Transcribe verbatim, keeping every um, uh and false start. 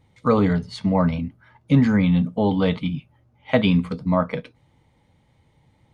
earlier this morning, injuring an old lady heading for the market.